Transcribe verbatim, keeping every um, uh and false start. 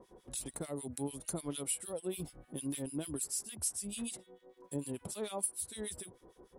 Chicago Bulls coming up shortly in their number six seed in the playoff series